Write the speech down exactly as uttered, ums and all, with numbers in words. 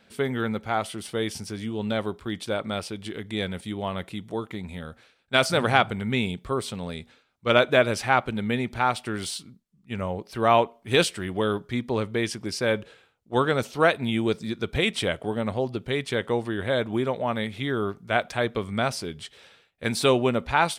finger in the pastor's face and says, you will never preach that message again if you want to keep working here. Now, that's never happened to me personally, but that has happened to many pastors, you know, throughout history, where people have basically said, we're going to threaten you with the paycheck. We're going to hold the paycheck over your head. We don't want to hear that type of message. And so when a pastor